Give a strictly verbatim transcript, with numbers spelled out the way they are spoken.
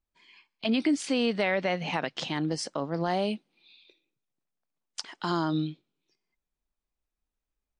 And you can see there that they have a canvas overlay. Um,